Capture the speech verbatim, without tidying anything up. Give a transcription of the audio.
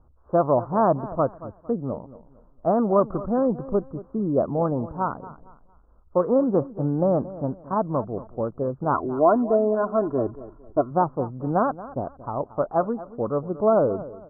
Several had departed for signal, and were preparing to put to sea at morning tide. For in this immense and admirable port there is not one day in a hundred that vessels do not set out for every quarter of the globe.